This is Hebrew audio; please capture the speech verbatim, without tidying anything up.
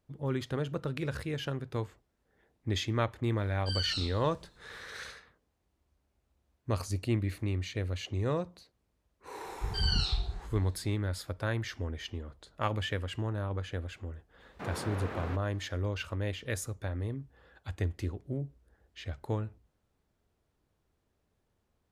או להשתמש בתרגיל הכי ישן וטוב. נשימה פנימה לארבע שניות. מחזיקים בפנים שבע שניות. ומוציאים מהשפתיים שמונה שניות. ארבע, שבע, שמונה, ארבע, שבע, שמונה. תעשו את זה פעמיים, שלוש, חמש, עשר פעמים. אתם תראו שהכל